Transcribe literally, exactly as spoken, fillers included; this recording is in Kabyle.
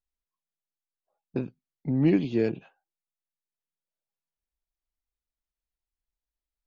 D Muriel.